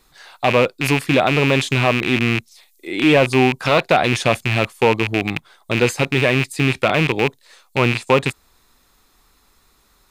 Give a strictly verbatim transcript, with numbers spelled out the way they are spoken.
Aber so viele andere Menschen haben eben eher so Charaktereigenschaften hervorgehoben. Und das hat mich eigentlich ziemlich beeindruckt. Und ich wollte